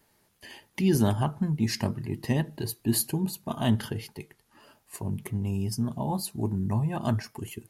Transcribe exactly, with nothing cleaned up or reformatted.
Diese hatten die Stabilität des Bistums beeinträchtigt, von Gnesen aus wurden neue Ansprüche